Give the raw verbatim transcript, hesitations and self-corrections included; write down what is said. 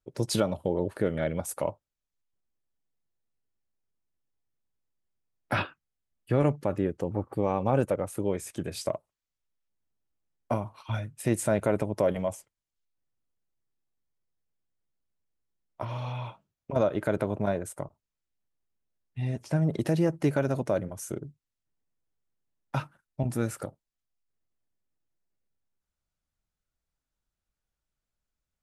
どちらの方がご興味ありますか？あ、ヨーロッパで言うと僕はマルタがすごい好きでした。あ、はい。誠一さん行かれたことあります？ああー、まだ行かれたことないですか？えーちなみにイタリアって行かれたことあります？あ、本当ですか？